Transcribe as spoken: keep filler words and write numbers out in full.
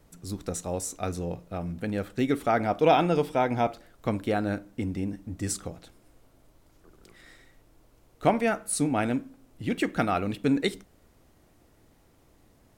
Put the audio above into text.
sucht das raus. Also ähm, wenn ihr Regelfragen habt oder andere Fragen habt, kommt gerne in den Discord. Kommen wir zu meinem YouTube-Kanal und ich bin echt